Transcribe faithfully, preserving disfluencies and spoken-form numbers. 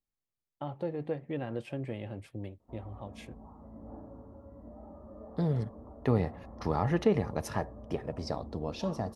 啊，对对对，越南的春卷也很出名，也很好吃。嗯，对，主要是这两个菜点的比较多，剩下